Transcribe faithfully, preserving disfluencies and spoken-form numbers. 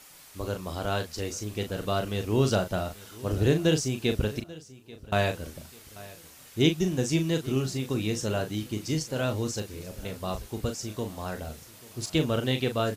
मगर महाराज जय सिंह के दरबार में रोज आता और वीरेंद्र सिंह के प्रति आया करता। एक दिन नजीम ने क्रूर सिंह को यह सलाह दी कि जिस तरह हो सके अपने बाप कुपत सिंह को मार डाल, उसके मरने के बाद